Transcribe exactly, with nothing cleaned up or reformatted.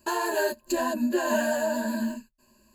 Da da da da.